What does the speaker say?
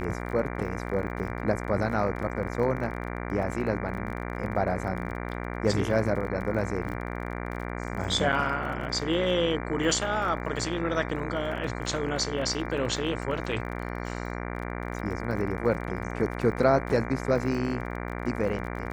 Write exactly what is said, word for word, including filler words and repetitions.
es fuerte, es fuerte, las pasan a otra persona y así las van embarazando y así sí. se va desarrollando la serie. O sea, serie curiosa, porque sí que es verdad que nunca he escuchado una serie así, pero serie fuerte. Sí, es una serie fuerte. ¿Qué, qué otra te has visto así diferente?